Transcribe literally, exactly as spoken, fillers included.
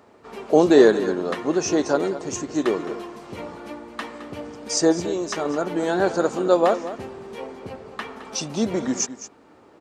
Onu da değerli görüyorlar. Bu da şeytanın teşvikiyle oluyor. Sevgi insanları dünyanın her tarafında var. Ciddi bir güç.